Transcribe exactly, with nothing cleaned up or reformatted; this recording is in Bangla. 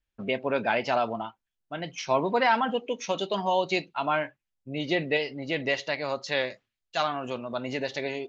বেপরোয়া গাড়ি চালাবো না। মানে সর্বোপরি আমার যতটুকু সচেতন হওয়া উচিত আমার নিজের দে- নিজের দেশটাকে হচ্ছে চালানোর জন্য বা নিজের দেশটাকে